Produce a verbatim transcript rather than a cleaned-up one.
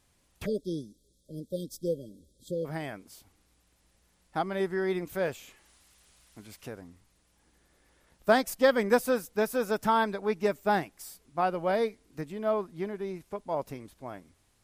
turkey on Thanksgiving? Show of hands. How many of you are eating fish? I'm just kidding. Thanksgiving, this is this is a time that we give thanks. By the way, did you know Unity football team's playing?